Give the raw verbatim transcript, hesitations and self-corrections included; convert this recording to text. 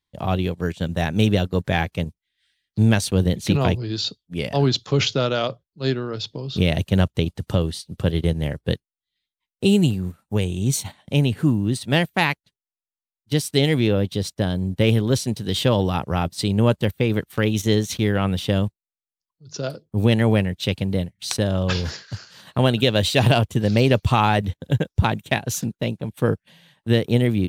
audio version of that. Maybe I'll go back and mess with it and see if always, I yeah always push that out later, I suppose. Yeah, I can update the post and put it in there. But anyways, anywho's, matter of fact, just the interview I just done, they had listened to the show a lot, Rob. So you know what their favorite phrase is here on the show? What's that? Winner, winner, chicken dinner. So I want to give a shout out to the Metapod podcast and thank them for the interview.